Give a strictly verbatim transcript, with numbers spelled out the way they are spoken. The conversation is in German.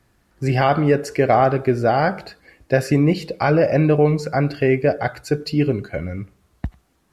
Sie haben jetzt gerade gesagt, dass Sie nicht alle Änderungsanträge akzeptieren können.